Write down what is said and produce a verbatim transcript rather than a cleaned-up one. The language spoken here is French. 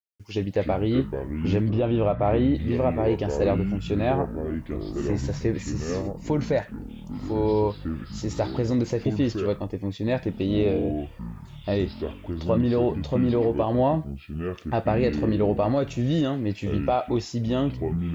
Du coup, j'habite à Paris, j'aime bien vivre à Paris. Vivre à Paris avec un salaire de fonctionnaire, c'est, ça fait, c'est, faut le faire. Faut, c'est, ça représente des sacrifices, tu vois, quand t'es fonctionnaire, t'es payé euh, allez, trois mille euros, trois mille euros par mois. À Paris, à trois mille euros par mois, tu vis, hein, mais tu vis pas aussi bien que